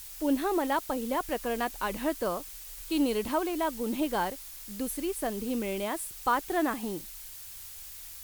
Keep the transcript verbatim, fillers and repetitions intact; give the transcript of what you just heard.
पुन्हा मला पहिल्या प्रकरणात आढळतं की निर्ढावलेला गुन्हेगार दुसरी संधी मिळण्यास पात्र नाही.